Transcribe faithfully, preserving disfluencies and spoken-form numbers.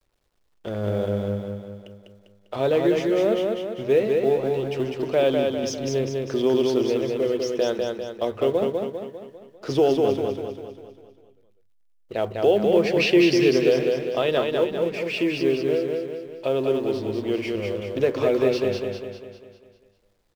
Ee, hala görüşüyorlar ve o hani çocukluk hayali ismine kız olursa Zeynep koymak isteyen akraba kız olmadı. Ya bomboş bir şey üzerine, aynen bomboş bir şey üzerine araları bozuldu, görüşmüyor. Bir de kardeşler.